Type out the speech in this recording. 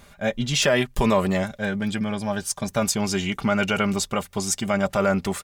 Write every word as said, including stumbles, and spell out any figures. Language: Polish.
I dzisiaj ponownie będziemy rozmawiać z Konstancją Zyzik, menedżerem do spraw pozyskiwania talentów